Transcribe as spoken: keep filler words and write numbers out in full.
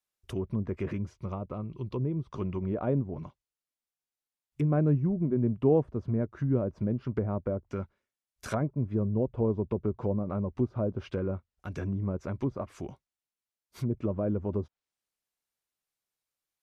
Tot nun der Geringstenrat an Unternehmensgründung je Einwohner. In meiner Jugend in dem Dorf, das mehr Kühe als Menschen beherbergte, tranken wir Nordhäuser Doppelkorn an einer Bushaltestelle, an der niemals ein Bus abfuhr. Mittlerweile wurde